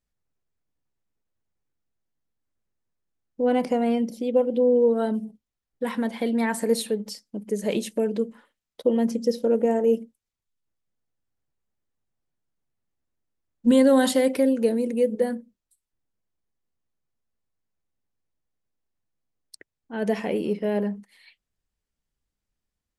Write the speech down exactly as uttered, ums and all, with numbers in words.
وانا كمان في برضو آم، لأحمد حلمي عسل اسود، ما بتزهقيش برضو طول ما انتي بتتفرجي عليه. ميدو مشاكل جميل جدا. اه ده حقيقي فعلا.